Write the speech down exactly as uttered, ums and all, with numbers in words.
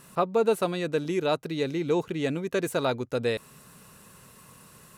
ಹಬ್ಬದ ಸಮಯದಲ್ಲಿ ರಾತ್ರಿಯಲ್ಲಿ ಲೋಹ್ರಿಯನ್ನು ವಿತರಿಸಲಾಗುತ್ತದೆ.